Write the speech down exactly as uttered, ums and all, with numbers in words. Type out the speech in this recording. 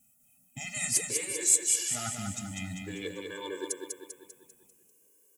It is shocking to me the amount of